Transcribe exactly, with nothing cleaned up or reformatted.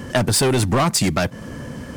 episode is brought to you by